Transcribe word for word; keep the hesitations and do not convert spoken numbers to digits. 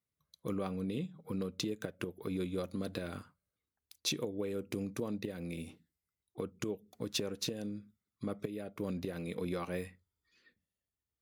olwango ni onongo tye ka tuk oyot mada ci oweyo tung twon dyangi otuk ocito cen ma pe ya twon dyangi oyoke.